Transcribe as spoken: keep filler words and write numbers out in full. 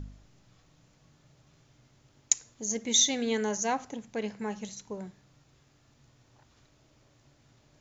запиши меня на завтра в парикмахерскую